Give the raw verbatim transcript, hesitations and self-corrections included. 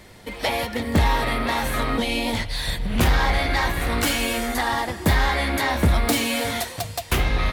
Baby, not enough for me. Not enough for me. Not, not enough for me.